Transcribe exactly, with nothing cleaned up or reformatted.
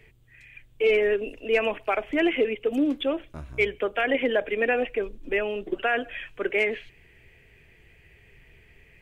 Eh, digamos, parciales he visto muchos. Ajá. El total es la primera vez que veo un total, porque es